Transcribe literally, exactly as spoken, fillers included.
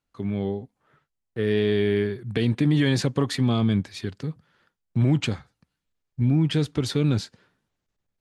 como eh, veinte millones aproximadamente, ¿cierto? Muchas, muchas personas.